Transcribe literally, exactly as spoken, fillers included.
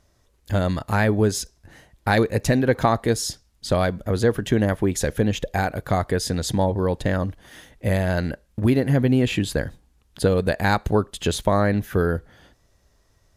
Um, I was, I attended a caucus, so I, I was there for two and a half weeks. I finished at a caucus in a small rural town, and we didn't have any issues there. So the app worked just fine for